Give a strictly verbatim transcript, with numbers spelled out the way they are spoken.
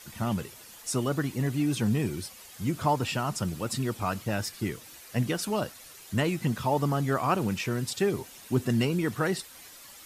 comedy, celebrity interviews, or news, you call the shots on what's in your podcast queue. And guess what? Now you can call them on your auto insurance too with the Name Your Price